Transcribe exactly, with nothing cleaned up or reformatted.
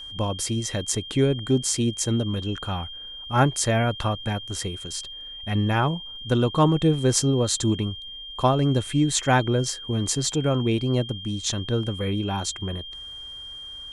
Bobsies had secured good seats in the middle car. Aunt Sarah thought that the safest. And now the locomotive whistle was tooting, calling the few stragglers who insisted on waiting at the beach until the very last minute.